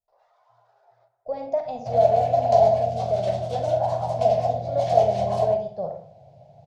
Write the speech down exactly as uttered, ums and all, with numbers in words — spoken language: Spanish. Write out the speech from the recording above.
Cuenta en su haber numerosas intervenciones y artículos sobre el mundo editor.